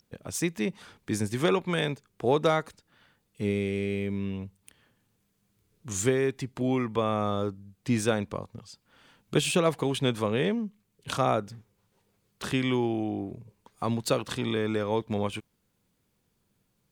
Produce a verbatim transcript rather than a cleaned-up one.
עשיתי, Business Development, Product, וטיפול ב-Design Partners. באיזשהו שלב קרו שני דברים, אחד, התחילו, המוצר התחיל להיראות כמו משהו